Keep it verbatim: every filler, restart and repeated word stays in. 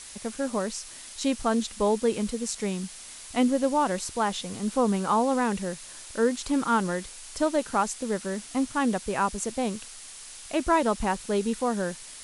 back of her horse, she plunged boldly into the stream, and with the water splashing and foaming all around her, urged him onward till they crossed the river and climbed up the opposite bank. A bridle path lay before her,